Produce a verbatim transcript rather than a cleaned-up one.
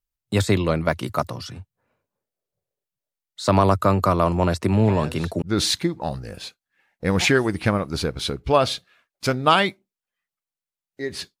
ja silloin väki katosi. Samalla kankaalla on monesti muulloinkin kuin the scoop on this, and we'll share it with you coming up this episode. Plus, tonight it's